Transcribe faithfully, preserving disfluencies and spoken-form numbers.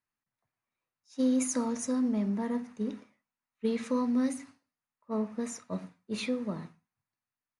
She is also a member of the ReFormers Caucus of Issue One.